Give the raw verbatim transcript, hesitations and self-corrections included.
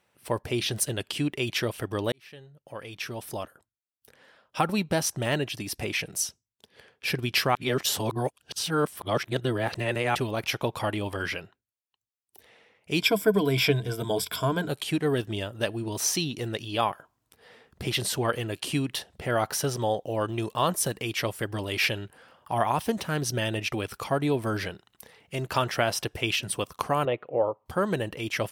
for patients in acute atrial fibrillation or atrial flutter. How do we best manage these patients? Should we try to electrical cardioversion? Atrial fibrillation is the most common acute arrhythmia that we will see in the E R. Patients who are in acute, paroxysmal, or new onset atrial fibrillation are oftentimes managed with cardioversion, in contrast to patients with chronic or permanent atrial